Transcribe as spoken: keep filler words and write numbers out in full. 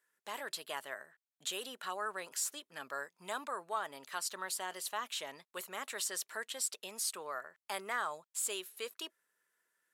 better together. J D Power ranks Sleep Number number one in customer satisfaction with mattresses purchased in-store. And now, save fifty percent